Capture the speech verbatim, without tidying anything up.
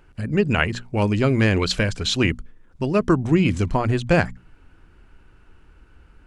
At midnight, while the young man was fast asleep, the leper breathed upon his back.